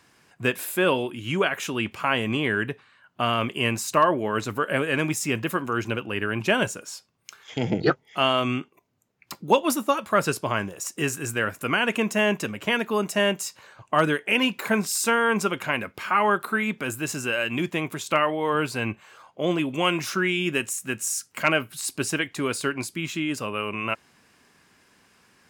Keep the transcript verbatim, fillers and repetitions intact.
that, Phil, you actually pioneered um, in Star Wars, and then we see a different version of it later in Genesis. Yep. Um, what was the thought process behind this? Is is there a thematic intent, a mechanical intent? Are there any concerns of a kind of power creep, as this is a new thing for Star Wars and only one tree that's that's kind of specific to a certain species, although not?